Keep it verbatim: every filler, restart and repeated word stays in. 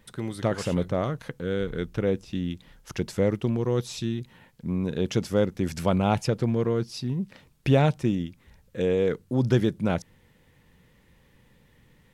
музики. Так, саме так. Третій в четвертому році, четвертий в дванадцятому році, п'ятий у дев'ятнадцятому.